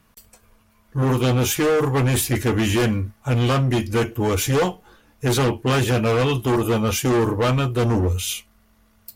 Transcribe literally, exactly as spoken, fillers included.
L'ordenació urbanística vigent en l'àmbit d'actuació és el Pla General d'Ordenació Urbana de Nules.